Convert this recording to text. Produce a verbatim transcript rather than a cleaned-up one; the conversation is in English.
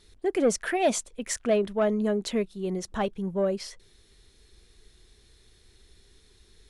"Look at his crest!" exclaimed one young turkey in his piping voice.